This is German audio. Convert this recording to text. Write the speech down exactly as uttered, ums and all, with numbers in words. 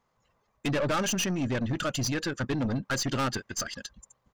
In der organischen Chemie werden hydratisierte Verbindungen als Hydrate bezeichnet.